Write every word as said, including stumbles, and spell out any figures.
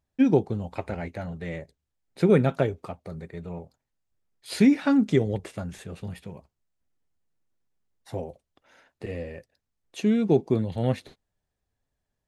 中国の方がいたので、すごい仲良かったんだけど、炊飯器を持ってたんですよ、その人が。そう。で、中国のその人